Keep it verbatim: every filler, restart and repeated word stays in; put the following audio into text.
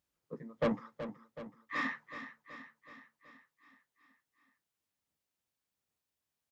haciendo trampa, trampa, trampa.